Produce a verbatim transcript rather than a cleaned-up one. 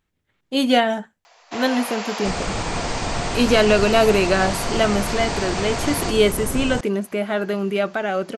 Y ya, no, no es tanto tiempo. Y ya luego le agregas la mezcla de tres leches y ese sí lo tienes que dejar de un día para otro